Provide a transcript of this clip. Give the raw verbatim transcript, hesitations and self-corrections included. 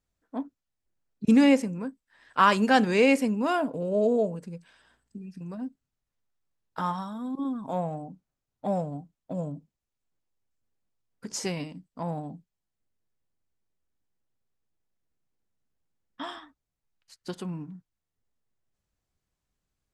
어? 인외의 생물? 아, 인간 외의 생물? 오, 되게, 외의 생물? 아, 어, 어, 어, 그치, 어. 진짜 좀,